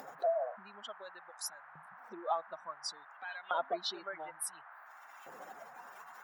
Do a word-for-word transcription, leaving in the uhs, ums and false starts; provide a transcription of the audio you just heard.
hindi mo siya pwede buksan throughout the concert para ma-appreciate mo.